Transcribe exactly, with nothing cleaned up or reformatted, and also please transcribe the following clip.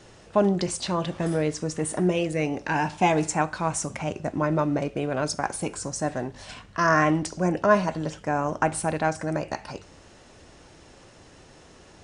fondest childhood memories was this amazing uh, fairy tale castle cake that my mum made me when I was about six or seven. And when I had a little girl, I decided I was going to make that cake.